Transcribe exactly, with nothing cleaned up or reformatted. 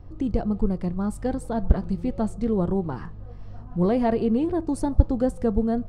tidak menggunakan masker saat beraktivitas di luar rumah. Mulai hari ini, ratusan petugas gabungan